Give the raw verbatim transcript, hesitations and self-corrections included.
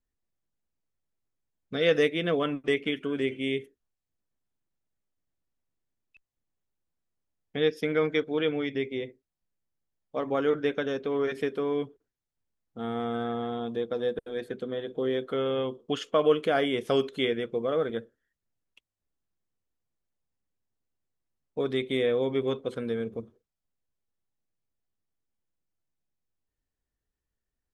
नहीं ये देखी ना, वन देखी, टू देखी। मैंने सिंघम के पूरी मूवी देखी है। और बॉलीवुड देखा जाए तो वैसे तो अ, देखा जाए तो वैसे तो मेरे को एक पुष्पा बोल के आई है, साउथ की है, देखो बराबर क्या। वो देखी है, वो भी बहुत पसंद है मेरे को।